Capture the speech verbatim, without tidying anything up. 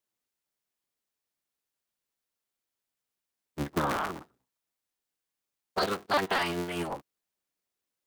हाँ, पर उतना टाइम नहीं हो